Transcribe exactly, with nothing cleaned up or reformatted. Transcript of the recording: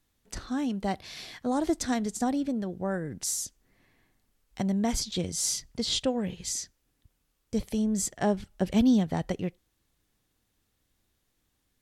time that a lot of the times it's not even the words and the messages, the stories, the themes of, of any of that that you're